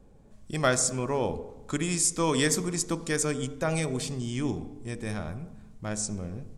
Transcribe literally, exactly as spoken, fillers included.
이 말씀으로 그리스도 예수 그리스도께서 이 땅에 오신 이유에 대한 말씀을